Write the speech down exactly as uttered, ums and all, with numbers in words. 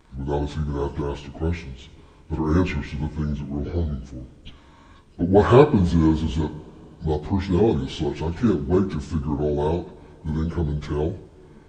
without us even having to ask the questions that are answers to the things that we're longing for. But what happens is, is that my personality is such, I can't wait to figure it all out, and then come and tell.